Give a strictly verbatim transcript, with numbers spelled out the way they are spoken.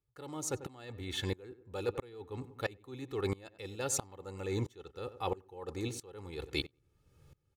അക്രമാസക്തമായ ഭീഷണികൾ, ബലപ്രയോഗം, കൈക്കൂലി തുടങ്ങിയ എല്ലാ സമ്മർദ്ദങ്ങളെയും ചെറുത്ത് അവൾ കോടതിയിൽ സ്വരമുയർത്തി.